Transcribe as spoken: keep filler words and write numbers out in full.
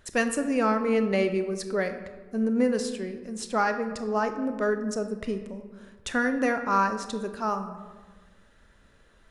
expense of the Army and Navy was great, and the ministry, in striving to lighten the burdens of the people, turned their eyes to the colony.